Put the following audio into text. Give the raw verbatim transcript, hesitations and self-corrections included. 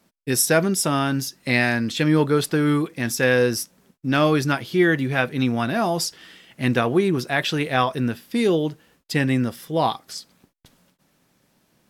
his seven sons, and Shemuel goes through and says, no, he's not here. Do you have anyone else? And Dawid was actually out in the field tending the flocks.